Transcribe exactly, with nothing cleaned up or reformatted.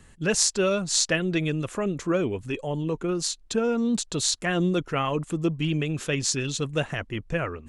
Lester, standing in the front row of the onlookers, turned to scan the crowd for the beaming faces of the happy parents.